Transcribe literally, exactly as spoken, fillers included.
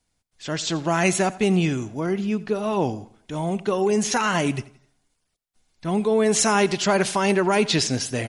Starts to rise up in you. Where do you go? Don't go inside. Don't go inside to try to find a righteousness there.